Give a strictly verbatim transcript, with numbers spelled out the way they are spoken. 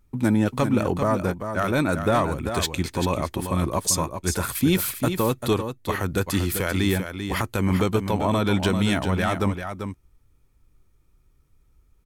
لبنانية قبل أو بعد إعلان الدعوة لتشكيل طلائع طوفان الأقصى لتخفيف التوتر وحدته فعليا، وحتى من باب الطمأنة للجميع ولعدم